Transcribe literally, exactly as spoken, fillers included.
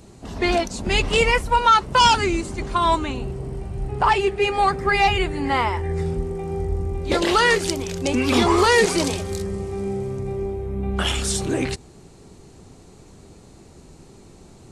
Bitch, Mickey, that's what my father used to call me. Thought you'd be more creative than that. You're losing it, Mickey, you're losing it. Snakes.